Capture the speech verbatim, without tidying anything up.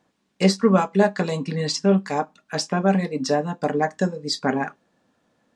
És probable que la inclinació del cap estava realitzada per l'acte de disparar.